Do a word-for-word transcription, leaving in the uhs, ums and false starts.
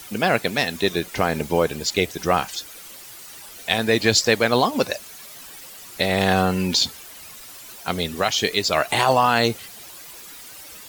an American men did try and avoid and escape the draft. And they just, they went along with it. And, I mean, Russia is our ally.